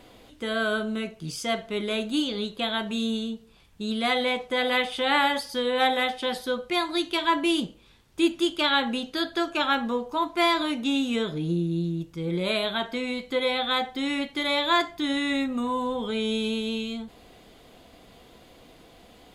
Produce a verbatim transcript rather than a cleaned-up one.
homme qui s'appelait Guiri Carabi. Il allait à la chasse, à la chasse au perdrix Carabi. Titi Carabi, Toto Carabo, compère Guillery. Te les ras-tu, te les ras-tu, te les ras-tu mourir.